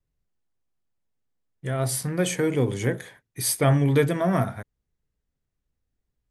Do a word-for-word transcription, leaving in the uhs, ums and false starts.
Ya aslında şöyle olacak. İstanbul dedim ama